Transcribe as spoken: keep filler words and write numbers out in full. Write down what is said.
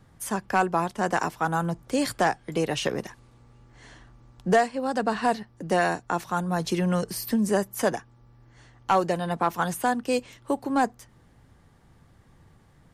سږکال بهر ته د افغانانو تېښته ډیره شوې ده. د هیواد بهر د افغان مهاجرینو ستونزه څه ده او د نن په افغانستان کې حکومت